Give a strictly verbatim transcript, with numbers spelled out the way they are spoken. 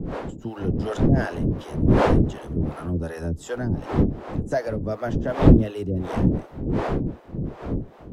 sul giornale, chiede di leggere una nota redazionale, Zakharov, Masciamegna e le iraniane.